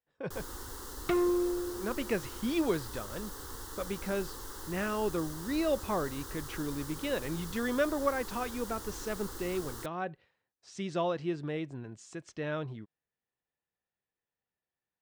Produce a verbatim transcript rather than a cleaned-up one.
Not because he was done, but because now the real party could truly begin. And you, do you remember what I taught you about the seventh day when God sees all that he has made and then sits down? He